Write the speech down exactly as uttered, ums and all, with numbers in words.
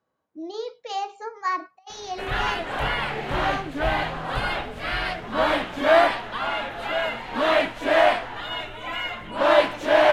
நீ பேசும் வார்த்தை என்ன?